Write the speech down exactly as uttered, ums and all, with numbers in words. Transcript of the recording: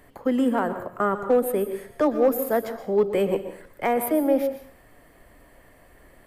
खुली आंखों से तो वो सच होते हैं। ऐसे में